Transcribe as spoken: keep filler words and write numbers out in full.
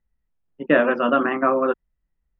ठीक है, अगर ज्यादा महंगा होगा तो